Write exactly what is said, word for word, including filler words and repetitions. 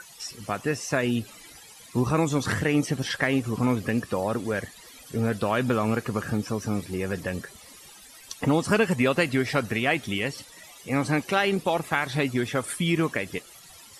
Wat is sy, hoe gaan ons ons grense verskuif, hoe gaan ons dink daaroor, en oor daai belangrike beginsels in ons lewe dink. En ons gaan 'n gedeelte uit Josua drie uitlees, en ons gaan 'n klein paar verse uit Josua vier ook uitlees.